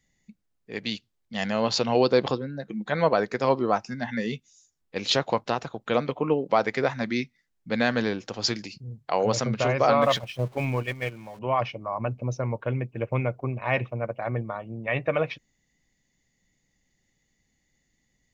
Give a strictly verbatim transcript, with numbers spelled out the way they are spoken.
بيك. يعني هو مثلا هو ده بياخد منك المكالمه، بعد كده هو بيبعت لنا احنا ايه الشكوى بتاعتك والكلام ده كله، وبعد كده احنا بيه بنعمل التفاصيل دي. مم. او انا مثلا كنت بنشوف عايز بقى انك اعرف عشان اكون ملم الموضوع، عشان لو عملت مثلا مكالمة تليفون اكون عارف انا بتعامل مع مين. يعني انت مالكش